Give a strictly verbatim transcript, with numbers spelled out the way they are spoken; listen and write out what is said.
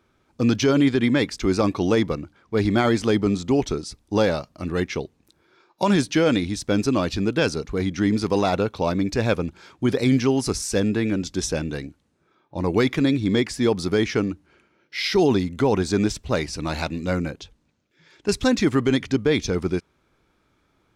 and the journey that he makes to his uncle Laban, where he marries Laban's daughters, Leah and Rachel. On his journey, he spends a night in the desert, where he dreams of a ladder climbing to heaven, with angels ascending and descending. On awakening, he makes the observation, "Surely God is in this place, and I hadn't known it." There's plenty of rabbinic debate over this.